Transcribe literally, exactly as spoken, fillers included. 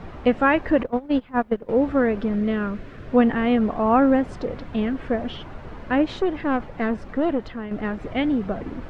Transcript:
If I could only have it over again now, when I am all rested and fresh, I should have as good a time as anybody.